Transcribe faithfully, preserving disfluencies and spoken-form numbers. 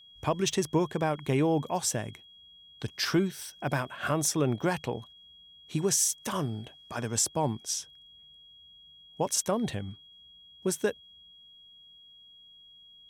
published his book about Georg Osseg, The Truth About Hansel and Gretel, he was stunned by the response. What stunned him was that